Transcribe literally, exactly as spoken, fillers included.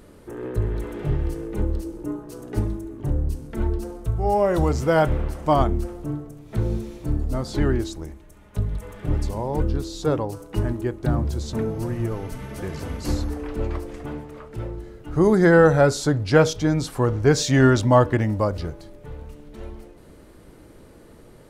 Boy, was that fun. Now seriously, let's all just settle and get down to some real business. Who here has suggestions for this year's marketing budget?